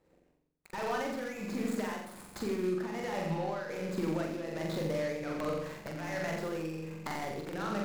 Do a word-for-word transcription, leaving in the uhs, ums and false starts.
I wanted to read two stats to kind of dive more into what you had mentioned there, you know, both environmentally and economically.